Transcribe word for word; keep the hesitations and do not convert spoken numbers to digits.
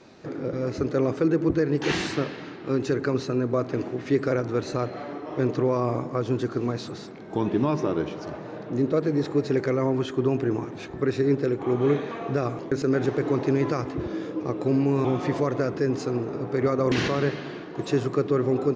Suntem la fel de puternici și să încercăm să ne batem cu fiecare adversar pentru a ajunge cât mai sus. Continuați la Reșița. Din toate discuțiile care le-am avut și cu domnul primar și cu președintele clubului, da, se merge pe continuitate. Acum vom fi foarte atenți în perioada următoare cu ce jucători vom continua.